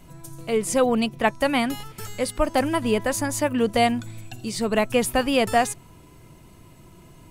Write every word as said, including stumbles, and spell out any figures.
El seu únic tractament és portar una dieta sense gluten i sobre aquesta dieta